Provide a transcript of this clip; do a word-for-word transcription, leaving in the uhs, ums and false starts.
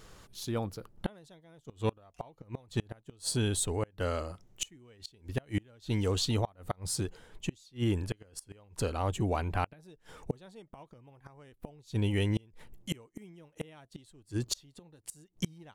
使用者。当然，像刚才所说的，宝可梦其实它就是所谓的趣味性、比较娱乐性、游戏化的方式去吸引这个使用者，然后去玩它。但是我相信宝可梦它会风行的原因，有运用 A R 技术只是其中的之一啦。